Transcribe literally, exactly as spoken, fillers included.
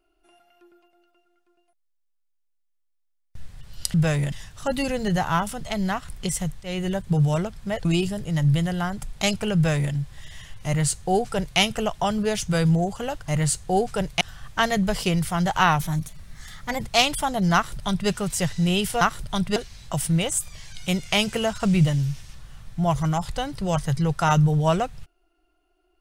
Buien. Gedurende de avond en nacht is het tijdelijk bewolkt met wegen in het binnenland enkele buien. Er is ook een enkele onweersbui mogelijk. Er is ook een aan het begin van de avond. Aan het eind van de nacht ontwikkelt zich nevel of mist in enkele gebieden. Morgenochtend wordt het lokaal bewolkt